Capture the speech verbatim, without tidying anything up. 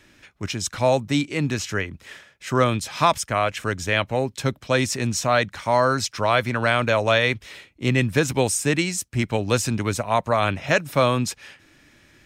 which is called The Industry. Sharon's hopscotch, for example, took place inside cars driving around L A. In Invisible Cities, people listened to his opera on headphones.